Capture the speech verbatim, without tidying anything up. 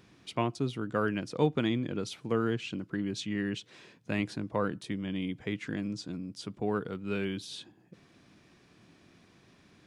responses regarding its opening. It has flourished in the previous years, thanks in part to many patrons and support of those